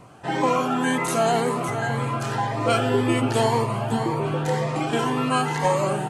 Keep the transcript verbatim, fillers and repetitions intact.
Hold me tight, let me go in my heart.